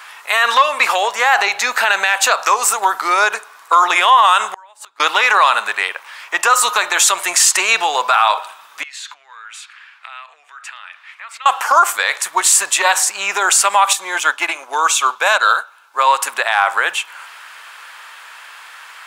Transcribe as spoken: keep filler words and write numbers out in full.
And lo and behold, yeah, they do kind of match up. Those that were good early on were also good later on in the data. It does look like there's something stable about these scores uh, over time. Now, it's not perfect, which suggests either some auctioneers are getting worse or better relative to average,